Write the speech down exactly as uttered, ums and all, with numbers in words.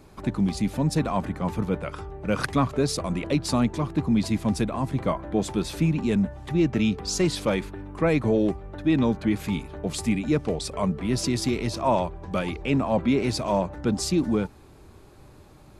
Die Kommissie van Suid-Afrika verwittig. Rig klagtes aan die Uitsaai Klagtekommissie van Suid-Afrika, posbus vier een twee drie ses vyf, Craig Hall twee nul twee vier of stuur 'n e-pos aan b c c s a by n a b s a punt co